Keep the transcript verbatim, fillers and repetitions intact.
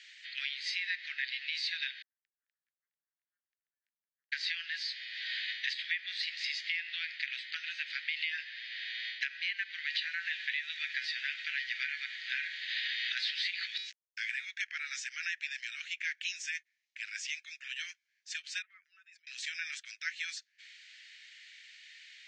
coincide con el inicio del vacaciones, estuvimos insistiendo en que los padres de familia también aprovecharan el periodo vacacional para llevar a vacunar a sus hijos. Agregó que para la semana epidemiológica quince, que recién concluyó, se observa una disminución en los contagios